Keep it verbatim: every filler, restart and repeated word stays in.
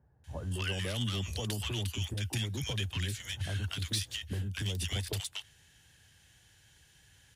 Les gendarmes, dont trois d'entre eux ont été incommodés par des fumées intoxiquées. La victime a été transportée